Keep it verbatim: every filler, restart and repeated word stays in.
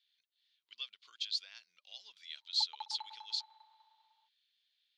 We'd love to purchase that and all of the episodes so we can listen.